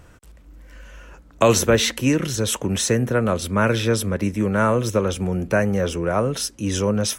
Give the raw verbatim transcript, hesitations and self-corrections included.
Els baixkirs es concentren als marges meridionals de les muntanyes Urals i zones